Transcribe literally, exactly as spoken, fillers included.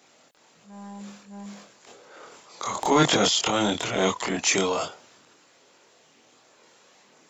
какой то отстойный трек включила